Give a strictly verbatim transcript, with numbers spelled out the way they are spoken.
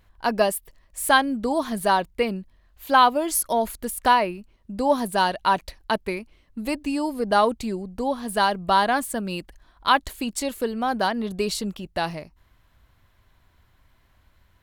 ਅਗਸਤ ਸੰਨ ਦੋ ਹਜ਼ਾਰ ਤਿੰਨ, ਫਲਾਵਰਜ਼ ਆਫ਼ ਦ ਸਕਾਈ ਦੋ ਹਜ਼ਾਰ ਅੱਠ ਅਤੇ ਵਿਦ ਯੂ ਵਿਦਆਊਟ ਯੂ ਦੋ ਹਜ਼ਾਰ ਬਾਰਾਂ ਸਮੇਤ ਅੱਠ ਫੀਚਰ ਫਿਲਮਾਂ ਦਾ ਨਿਰਦੇਸ਼ਨ ਕੀਤਾ ਹੈ।